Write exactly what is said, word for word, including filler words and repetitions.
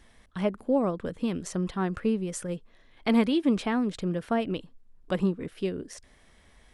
I had quarreled with him some time previously, and had even challenged him to fight me, but he refused.